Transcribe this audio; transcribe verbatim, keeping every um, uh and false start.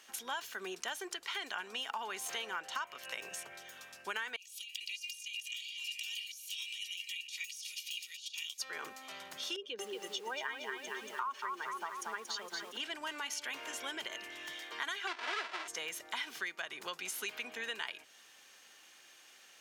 His love for me doesn't depend on me always staying on top of things. When I make sleep-induced mistakes, I have a God who saw my late-night treks to a feverish child's room. He gives me the joy I need to keep offering myself to my children, even when my strength is limited. And I hope one of these days, everybody will be sleeping through the night.